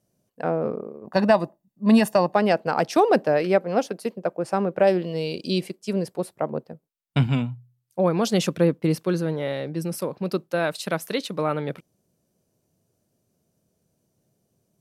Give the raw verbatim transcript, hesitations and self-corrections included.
Когда вот мне стало понятно, о чем это, я поняла, что это действительно такой самый правильный и эффективный способ работы. Угу. Ой, можно еще про переиспользование бизнесовых? Мы тут а, вчера встреча была, она мне